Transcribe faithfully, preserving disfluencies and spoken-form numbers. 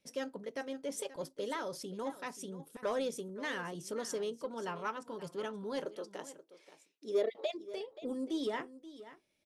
quedan completamente secos, pelados, sin hojas, sin flores, sin nada, y solo se ven como las ramas como que estuvieran muertos casi. Y de repente, un día,